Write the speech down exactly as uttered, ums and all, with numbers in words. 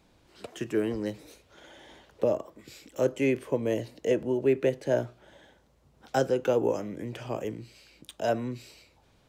to doing this, but I do promise it will be better as I go on in time. Um,